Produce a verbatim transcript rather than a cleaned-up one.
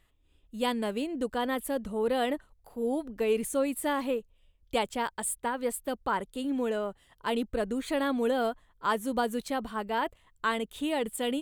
या नवीन दुकानाचं धोरण खूप गैरसोयीचं आहे. त्याच्या अस्ताव्यस्त पार्किंगमुळं आणि प्रदूषणामुळं आजूबाजूच्या भागात आणखी अडचणी